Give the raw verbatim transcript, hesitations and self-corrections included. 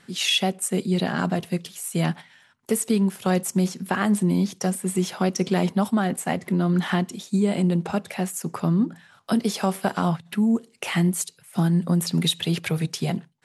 Ich schätze ihre Arbeit wirklich sehr. Deswegen freut es mich wahnsinnig, dass sie sich heute gleich nochmal Zeit genommen hat, hier in den Podcast zu kommen. Und ich hoffe, auch du kannst von unserem Gespräch profitieren.